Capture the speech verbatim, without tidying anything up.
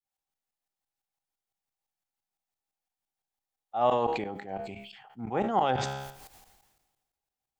Ah, ok, ok, ok. Bueno, es-